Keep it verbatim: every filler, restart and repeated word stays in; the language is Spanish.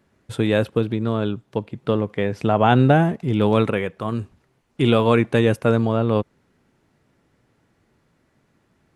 Eso ya después vino el poquito lo que es la banda y luego el reggaetón. Y luego ahorita ya está de moda los...